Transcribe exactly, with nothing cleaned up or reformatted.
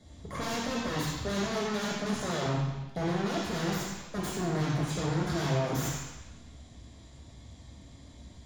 Cracker Bus one oh nine point five, and in my class, it's the ninety-seven hours.